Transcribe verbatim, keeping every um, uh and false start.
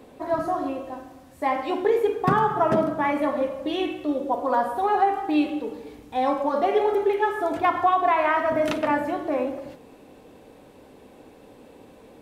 Porque eu sou rica, certo? E o principal problema do país, eu repito, população, eu repito, é o poder de multiplicação que a pobraiada desse Brasil tem.